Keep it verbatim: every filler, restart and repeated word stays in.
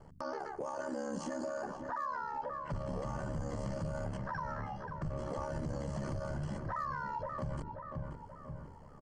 Watermelon sugar. Watermelon sugar. Watermelon sugar.